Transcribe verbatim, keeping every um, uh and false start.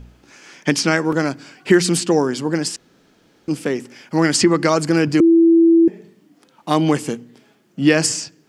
And tonight we're going to hear some stories. We're going to see some faith. And we're going to see what God's going to do. I'm with it. Yes,